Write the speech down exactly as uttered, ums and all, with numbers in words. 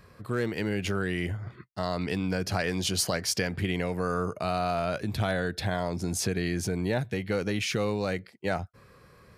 grim imagery um, in the Titans just like stampeding over uh, entire towns and cities. And yeah, they go, they show like, yeah,